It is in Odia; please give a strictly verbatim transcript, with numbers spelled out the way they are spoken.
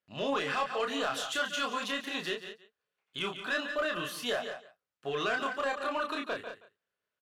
ମୁଁ ଏହା ପଢି ଆଶ୍ଚର୍ଯ୍ୟ ହୋଇଯାଇଥିଲି ଯେ ୟୁକ୍ରେନ ପରେ ରୁଷିଆ ପୋଲାଣ୍ଡ ଉପରେ ଆକ୍ରମଣ କରିପାରେ।